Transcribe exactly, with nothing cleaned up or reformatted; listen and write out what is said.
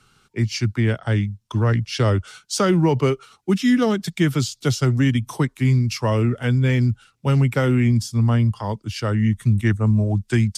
It should be a, a great show. So, Robert, would you like to give us just a really quick intro, and then when we go into the main part of the show, you can give a more detailed